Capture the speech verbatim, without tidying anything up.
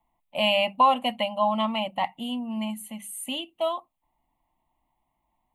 eh, porque tengo una meta y necesito